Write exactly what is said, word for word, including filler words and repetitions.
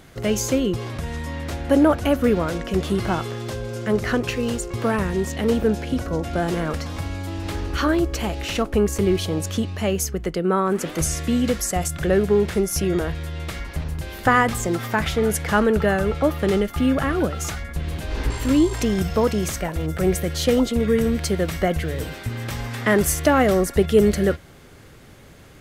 They see. But not everyone can keep up, and countries, brands, and even people burn out. High-tech shopping solutions keep pace with the demands of the speed-obsessed global consumer. Fads and fashions come and go, often in a few hours. three D body scanning brings the changing room to the bedroom, and styles begin to look